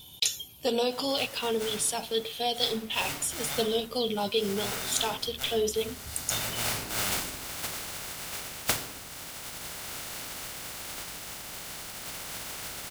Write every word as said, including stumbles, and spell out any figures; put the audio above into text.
The local economy suffered further impacts as the local logging mill started closing.